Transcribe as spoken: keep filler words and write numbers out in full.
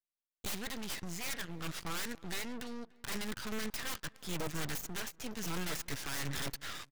Ich würde mich sehr darüber freuen, wenn du einen Kommentar abgeben würdest, was dir besonders gefallen hat